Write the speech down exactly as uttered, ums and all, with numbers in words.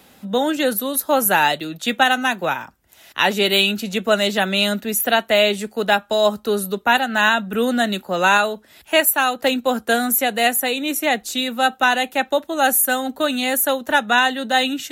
Bom Jesus Rosário, de Paranaguá. A gerente de Planejamento Estratégico da Portos do Paraná, Bruna Nicolau, ressalta a importância dessa iniciativa para que a população conheça o trabalho da instituição